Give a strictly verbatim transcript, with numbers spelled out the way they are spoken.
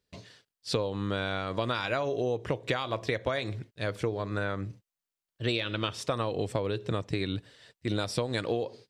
som eh, var nära att plocka alla tre poäng eh, från eh, regerande mästarna och favoriterna till, till den här säsongen. Och